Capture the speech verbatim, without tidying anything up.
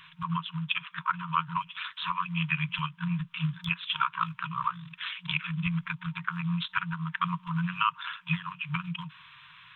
በማስወንጨፍ ከዓለም ሀገሮች ሰብአዊ ደረጃውን እንድትይዝ ያስችላታል ተብሏል። የኢፌዴሪ ምክትል ጠቅላይ ሚኒስትር ደመቀ መኮንንና ሌሎች በእንጦጦ